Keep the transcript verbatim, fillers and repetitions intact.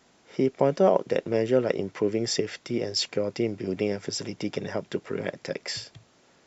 he pointed out that measures like improving safety and security in buildings and facilities can help to prevent attacks